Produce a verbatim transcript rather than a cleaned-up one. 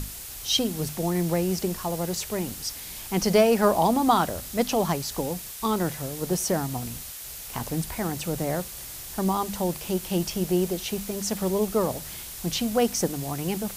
She was born and raised in Colorado Springs, and today her alma mater, Mitchell High School, honored her with a ceremony. Catherine's parents were there. Her mom told K K T V that she thinks of her little girl when she wakes in the morning and before